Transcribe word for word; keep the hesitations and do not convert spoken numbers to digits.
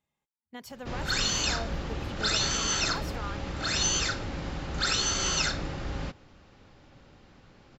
Now, to the rest of the people that are in the restaurant,